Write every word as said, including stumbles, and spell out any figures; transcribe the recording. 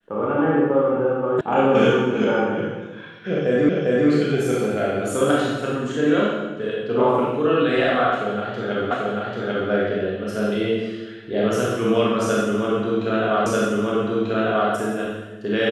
طب انا مالي؟ طيب انا زي الفل، عايز اشوف بتعمل ايه. هي دي هي دي مشكله السفر فعلا، بس اقول لك عشان تتفادى المشكله دي بقى، ت- تروح في اه. القرى اللي هي ابعد شويه ناحيه الغردقه، شويه ناحيه الغردقه كده، يعني مثلا ايه، يعني مثلا بلومار، مثلا بلومار بدون كمان ابعد، مثلا بلومار بدون كمان ابعد سنه، تلاقي